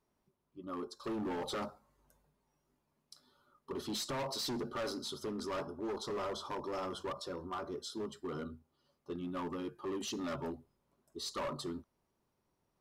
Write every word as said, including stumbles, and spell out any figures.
you know, it's clean water. But if you start to see the presence of things like the water louse, hog louse, rat-tailed maggot, sludge worm, then you know the pollution level is starting to increase.